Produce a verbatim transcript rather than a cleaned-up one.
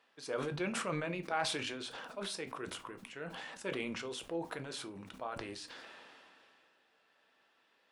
It is evident from many passages of sacred scripture that angels spoke in assumed bodies.